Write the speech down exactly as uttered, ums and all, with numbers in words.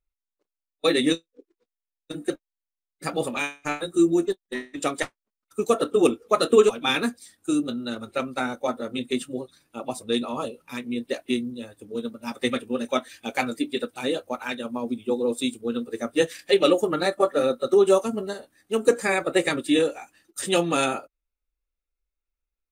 đểយើងថាបោះសម្អាតគឺមួយទៀតចង់ចាក់គឺគាត់ទទួលគាត់ទទួលយកឲ្យបានណាគឺមិនមិនត្រឹមតាគាត់មានគេឈ្មោះបោះសម្លេងល្អហើយអាចមានតាក់ទាញជាមួយនឹងបណ្ដាប្រទេសមួយចំនួនដែលគាត់កាន់លទ្ធិជាតិតៃគាត់អាចមកវិនិយោគរកស៊ីជាមួយនឹងប្រទេសកម្ពុជាហើយបើលោកហ៊ុនម៉ាណែតគាត់ទទួលយកហ្នឹងខ្ញុំគិតថាប្រទេសកម្ពុជាខ្ញុំ